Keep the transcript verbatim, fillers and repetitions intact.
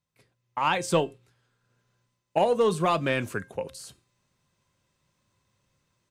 I so all those Rob Manfred quotes.